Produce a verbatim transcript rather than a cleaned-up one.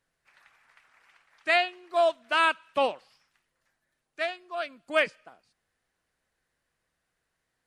Tengo datos, tengo encuestas.